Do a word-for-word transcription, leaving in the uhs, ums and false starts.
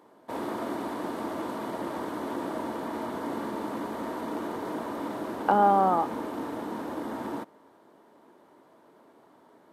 ああ。